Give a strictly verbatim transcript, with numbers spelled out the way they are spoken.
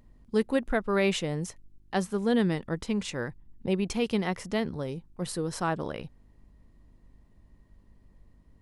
Liquid preparations, as the liniment or tincture, may be taken accidentally or suicidally.